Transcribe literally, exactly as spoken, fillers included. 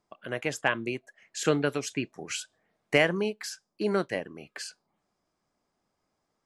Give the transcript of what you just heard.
en aquest àmbit són de dos tipus: tèrmics i no tèrmics.